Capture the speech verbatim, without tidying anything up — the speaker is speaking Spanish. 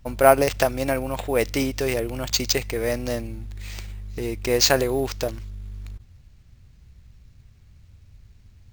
comprarles también algunos juguetitos y algunos chiches que venden, eh, que a ella le gustan.